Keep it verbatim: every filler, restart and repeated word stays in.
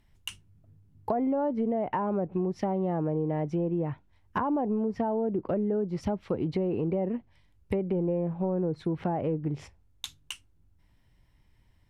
Kolloji noy Ahmad Musa nyamani Nigeria. Ahmad Musa wodi kolloji sappo e joyi e nder pedde ne hono Super Eagles.